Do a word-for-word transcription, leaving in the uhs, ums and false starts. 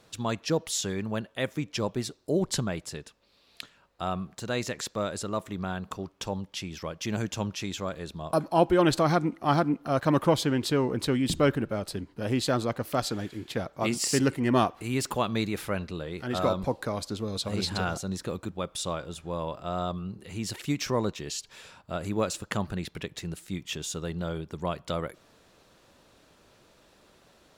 my job soon when every job is automated? Um, today's expert is a lovely man called Tom Cheesewright. Do you know who Tom Cheesewright is, Mark? Um, I'll be honest, I hadn't I hadn't uh, come across him until until you'd spoken about him. But he sounds like a fascinating chap. I've he's, been looking him up. He is quite media friendly. And he's got um, a podcast as well. So I he has, to and he's got a good website as well. Um, he's a futurologist. Uh, he works for companies predicting the future so they know the right direction.